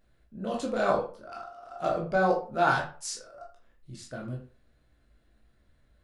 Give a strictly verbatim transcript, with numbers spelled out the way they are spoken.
Not about, uh, about that, uh, he stammered.